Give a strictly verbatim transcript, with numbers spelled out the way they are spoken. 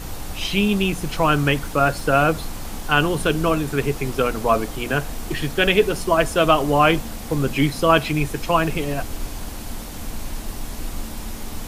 she needs to try and make first serves and also not into the hitting zone of Rybakina. If she's going to hit the slice serve out wide from the juice side, she needs to try and hit it